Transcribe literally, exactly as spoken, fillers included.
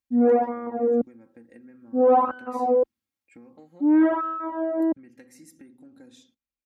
elle m'appelle elle-même un taxi, tu vois. Mm-hmm. Mais le taxi se paye qu'en cash.